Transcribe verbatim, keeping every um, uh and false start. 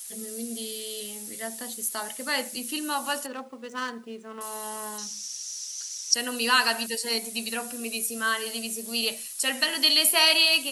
quindi in realtà ci sta, perché poi i film a volte troppo pesanti sono... Cioè non mi va, capito? Cioè ti devi troppo immedesimare, devi seguire. Cioè il bello delle serie che